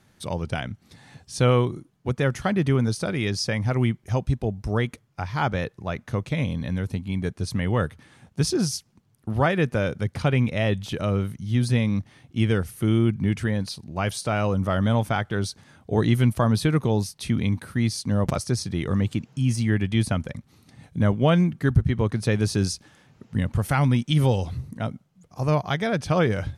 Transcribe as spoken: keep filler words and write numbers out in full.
all the time. So what they're trying to do in the study is saying, how do we help people break a habit like cocaine? And they're thinking that this may work. This is right at the, the cutting edge of using either food, nutrients, lifestyle, environmental factors, or even pharmaceuticals to increase neuroplasticity or make it easier to do something. Now, one group of people could say this is, you know, profoundly evil. Uh, although I got to tell you,